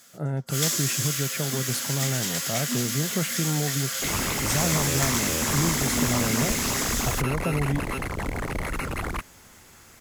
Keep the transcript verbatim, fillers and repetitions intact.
Toyoty, jeśli chodzi o ciągłe doskonalenie, tak? Większość firm mówi zarządzanie lub doskonalenie, a Toyota mówi